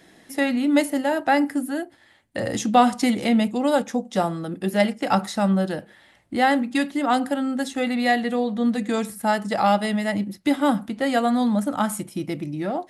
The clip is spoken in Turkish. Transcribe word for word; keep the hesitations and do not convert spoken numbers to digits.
Söyleyeyim mesela ben kızı e, şu Bahçeli Emek oralar çok canlı özellikle akşamları. Yani bir götüreyim Ankara'nın da şöyle bir yerleri olduğunda görsün sadece A V M'den bir ha bir de yalan olmasın Asity'yi de biliyor.